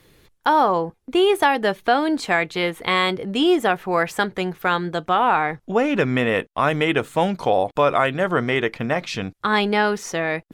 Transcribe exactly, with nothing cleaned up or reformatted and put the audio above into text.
Oh, these are the phone charges, and these are for something from the bar. Wait a minute. I made a phone call, but I never made a connection. I know, sir.